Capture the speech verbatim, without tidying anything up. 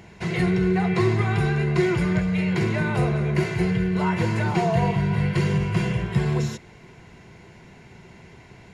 End up running through the yard like a dog.